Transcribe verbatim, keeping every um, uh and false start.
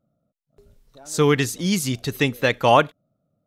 So it is easy to think that God